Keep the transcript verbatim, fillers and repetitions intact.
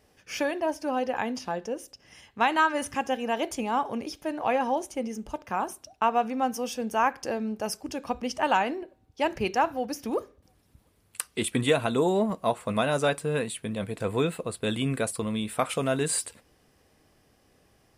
Schön, dass du heute einschaltest. Mein Name ist Katharina Rittinger und ich bin euer Host hier in diesem Podcast. Aber wie man so schön sagt, das Gute kommt nicht allein. Jan-Peter, wo bist du? Ich bin hier, hallo, auch von meiner Seite. Ich bin Jan-Peter Wulff aus Berlin, Gastronomie-Fachjournalist.